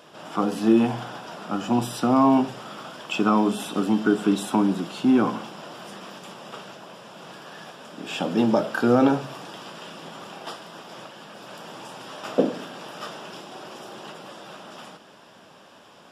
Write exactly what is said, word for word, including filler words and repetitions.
fazer a junção, tirar os, as imperfeições aqui, ó. Deixar bem bacana.